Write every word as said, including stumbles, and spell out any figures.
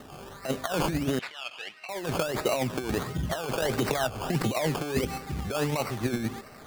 En als u weer klaar bent alle vijf te antwoorden, alle vijf de vragen goed te beantwoorden, dan mag ik u